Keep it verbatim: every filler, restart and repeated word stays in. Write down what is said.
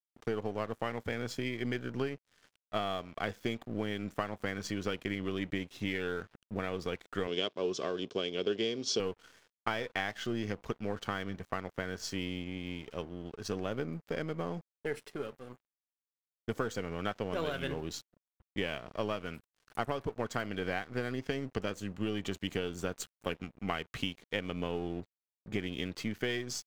played a whole lot of Final Fantasy, admittedly. Um, I think when Final Fantasy was like getting really big here, when I was like growing up, I was already playing other games. So I actually have put more time into Final Fantasy. Is eleven the M M O? There's two of them. The first M M O, not the one eleven. That you always. Yeah, eleven. I probably put more time into that than anything, but that's really just because that's like my peak M M O getting into phase.